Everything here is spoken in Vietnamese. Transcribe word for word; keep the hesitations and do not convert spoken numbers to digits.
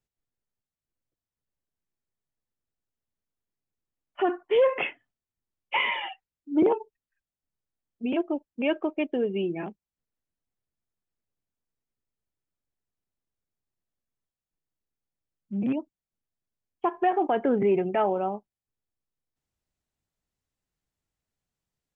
Thật tiếc. Biết, biết có biết có cái từ gì nhỉ? Biết, chắc biết không có từ gì đứng đầu đâu.